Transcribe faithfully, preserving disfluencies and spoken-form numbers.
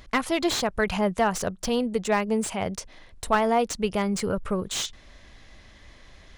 After the shepherd had thus obtained the dragon's head, twilight began to approach.